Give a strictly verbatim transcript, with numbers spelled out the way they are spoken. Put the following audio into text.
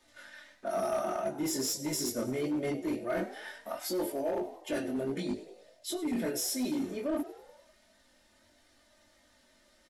Uh, this is this is the main main thing, right? Uh, so for gentleman B, so you can see even